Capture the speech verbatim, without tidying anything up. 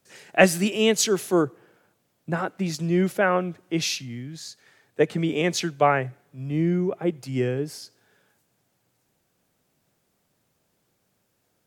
as the answer for not these newfound issues that can be answered by new ideas,